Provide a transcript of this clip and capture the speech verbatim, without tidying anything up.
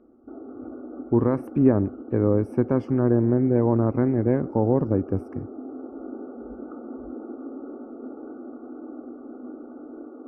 Ur azpian edo hezetasunaren mende egon arren ere gogor daitezke.